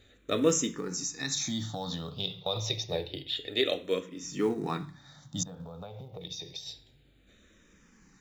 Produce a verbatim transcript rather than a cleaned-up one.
Number sequence is S three four zero eight one six nine H and date of birth is zero one December nineteen thirty-six.